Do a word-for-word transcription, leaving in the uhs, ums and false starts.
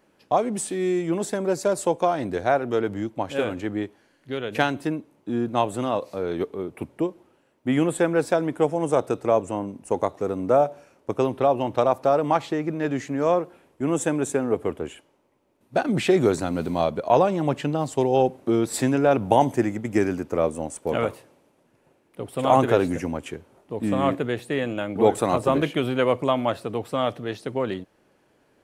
Abi biz Yunus Emre Sel sokağa indi. Her böyle büyük maçtan evet. önce bir Görelim. kentin nabzını tuttu. Bir Yunus Emre Sel mikrofon uzattı Trabzon sokaklarında. Bakalım Trabzon taraftarı maçla ilgili ne düşünüyor? Yunus Emre Sel'in röportajı. Ben bir şey gözlemledim abi. Alanya maçından sonra o e, sinirler bam teli gibi gerildi Trabzonspor'da. Evet. doksan Ankara Gücü maçı. doksan artı beşte yenilen gol. Kazandık gözüyle bakılan maçta doksan artı beşte gol.